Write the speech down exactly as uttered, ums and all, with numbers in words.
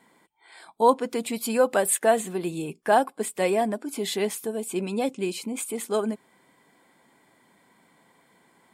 Опыт и чутье подсказывали ей, как постоянно путешествовать и менять личности, словно